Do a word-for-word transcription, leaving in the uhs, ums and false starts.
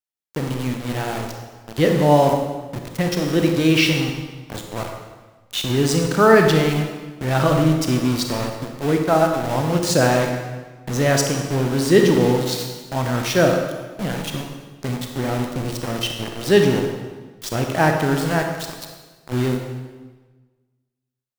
from the union. Uh, get involved in potential litigation as well. She is encouraging reality T V stars to boycott along with SAG, is asking for residuals on her shows. You know, she thinks reality T V stars should get residual. It's like actors and actresses. We have